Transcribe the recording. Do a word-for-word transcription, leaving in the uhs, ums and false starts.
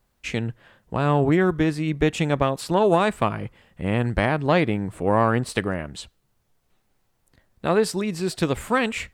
while we're busy bitching about slow Wi-Fi and bad lighting for our Instagrams. Now this leads us to the French,